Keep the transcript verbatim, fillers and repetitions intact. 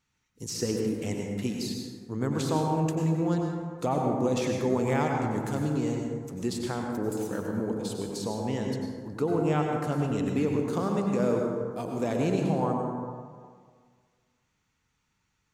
in safety and in peace. Remember Psalm one twenty-one? God will bless your going out and your coming in from this time forth forevermore. That's what the psalm ends. We're going out and coming in, to be able to come and go uh, without any harm